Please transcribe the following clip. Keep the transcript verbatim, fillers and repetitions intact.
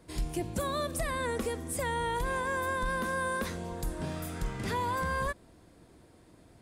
แค่พบเจอกับเธอ